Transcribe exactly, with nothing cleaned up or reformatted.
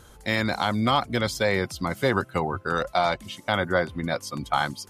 And I'm not going to say it's my favorite coworker, because uh, she kind of drives me nuts sometimes.